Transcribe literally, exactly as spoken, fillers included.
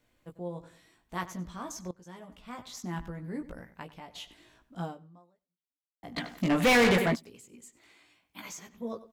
Like, well, that's impossible because I don't catch snapper and grouper. I catch uh, mullet, you know, very different species. And I said, well,